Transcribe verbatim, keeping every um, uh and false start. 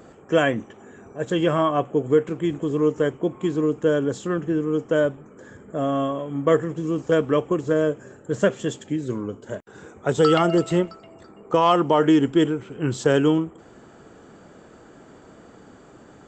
Client, अच्छा यहाँ आपको वेटर की इनको ज़रूरत है, कुक की ज़रूरत है, रेस्टोरेंट की ज़रूरत है, बटलर की ज़रूरत है, ब्लॉकर्स है, रिसेप्शनिस्ट की ज़रूरत है। अच्छा यहाँ देखें कार बॉडी रिपेयर इन सैलून,